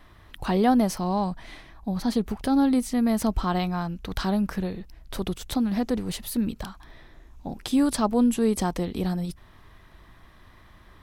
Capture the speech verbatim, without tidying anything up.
관련해서 어, 사실 북저널리즘에서 발행한 또 다른 글을 저도 추천을 해드리고 싶습니다. 어, 기후자본주의자들이라는